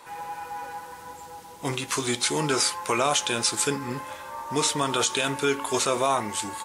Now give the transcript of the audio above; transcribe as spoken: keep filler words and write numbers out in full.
Um die Position des Polarsterns zu finden, muss man das Sternbild Großer Wagen suchen.